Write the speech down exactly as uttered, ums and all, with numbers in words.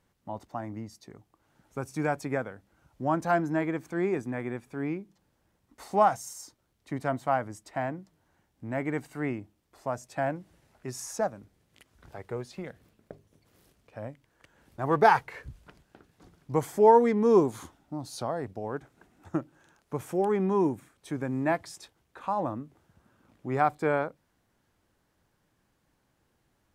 multiplying these two. So let's do that together. one times negative three is negative three, plus two times five is ten. Negative three plus ten is seven. That goes here. Okay. Now we're back. Before we move, oh, sorry, board. Before we move to the next column, we have to